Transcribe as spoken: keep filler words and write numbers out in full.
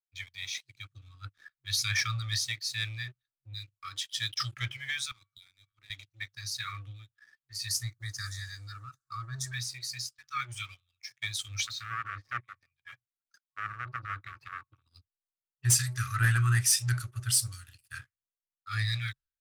Bence bir değişiklik yapılmalı. Mesela şu anda meslek liselerini açıkça çok kötü bir gözle bakılıyor. Yani oraya gitmektense Anadolu Lisesi'ne gitmeyi tercih edenler var. Ama bence meslek lisesi de daha güzel olmalı. Çünkü en sonuçta sana meslek edindiriyor. Oralarda da daha kaliteli yapılmalı. Kesinlikle ara eleman eksiğini de kapatırsın böylelikle. Aynen öyle.